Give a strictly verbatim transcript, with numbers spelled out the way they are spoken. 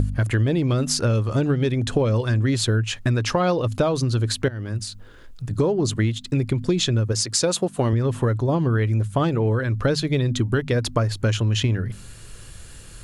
After many months of unremitting toil and research and the trial of thousands of experiments, the goal was reached in the completion of a successful formula for agglomerating the fine ore and pressing it into briquettes by special machinery.